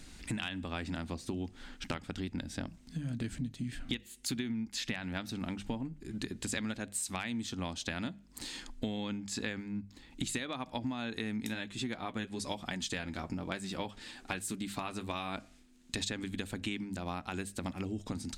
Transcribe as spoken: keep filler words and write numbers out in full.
in allen Bereichen einfach so stark vertreten ist, ja. Ja, definitiv. Jetzt zu dem Stern, wir haben es ja schon angesprochen. Das Amulet hat zwei Michelin-Sterne und ähm, ich selber habe auch mal ähm, in einer Küche gearbeitet, wo es auch einen Stern gab und da weiß ich auch, als so die Phase war, der Stern wird wieder vergeben, da war alles, da waren alle hochkonzentriert